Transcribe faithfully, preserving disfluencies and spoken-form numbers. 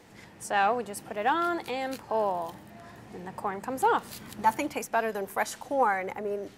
So we just put it on and pull, and the corn comes off. Nothing tastes better than fresh corn. I mean,